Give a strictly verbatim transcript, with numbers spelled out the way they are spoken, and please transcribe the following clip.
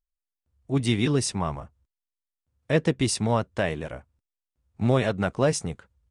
Удивилась мама. Это письмо от Тайлера. Мой одноклассник?